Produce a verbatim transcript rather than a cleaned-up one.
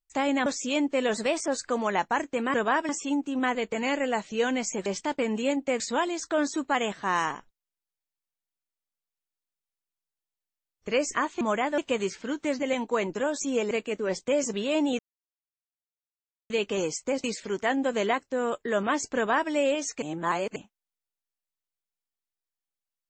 Taina siente los besos como la parte más probable íntima de tener relaciones sexuales pendientes sexuales con su pareja. tres. Hace morado que disfrutes del encuentro si el de que tú estés bien y de que estés disfrutando del acto, lo más probable es que Maede